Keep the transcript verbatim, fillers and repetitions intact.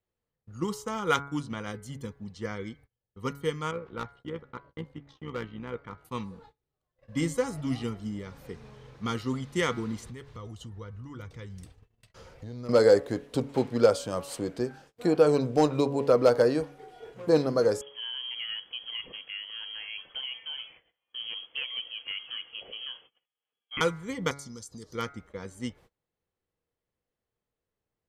De l'eau ça la cause maladie tant que diarrhée, ventre fait mal, la fièvre à infection vaginale qu'a femme. Désastre de janvier a fait. Majorité abonnés Snap par recevoir de l'eau la caillou. Une bagage que toute population a souhaité que tu aies une bonne eau potable la caillou. Ben une bagage. Malgré bâtiment Snap là écrasé,